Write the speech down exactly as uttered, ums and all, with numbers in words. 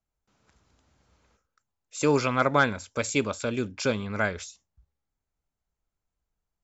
все уже нормально спасибо салют джой не нравишься